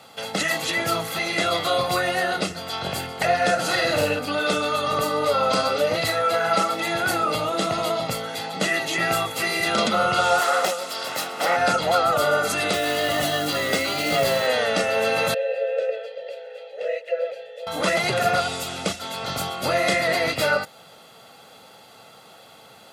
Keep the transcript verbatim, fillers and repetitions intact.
Did you feel the wind as it blew all around you? Did you feel the love that was in the air? Wake up, wake up, wake up.